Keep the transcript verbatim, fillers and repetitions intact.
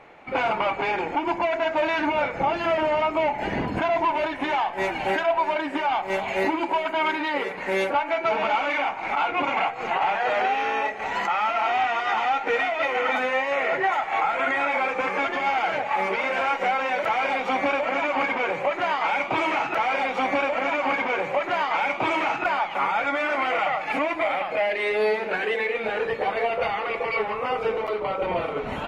புதுக்கோட்டை தொழில்கள் பணியாளர் வழங்கும் சிறப்பு பரிசியா சிறப்பு பரிசியா புதுக்கோட்டை விடுதி சங்கத்தை நடி நடி நடத்தி கரகாட்ட ஆடல் போல ஒன்னா சேர்ந்து போய் பார்த்த மாதிரி